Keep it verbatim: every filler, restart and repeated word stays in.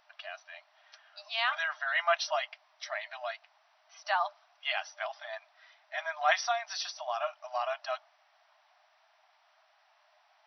casting. Yeah. Where they're very much like trying to like stealth. Yeah, stealth in. And then Life Science is just a lot of a lot of Doug